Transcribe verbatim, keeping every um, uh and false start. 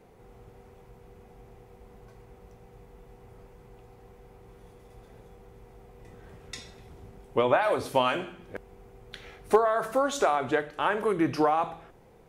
Well, that was fun. For our first object, I'm going to drop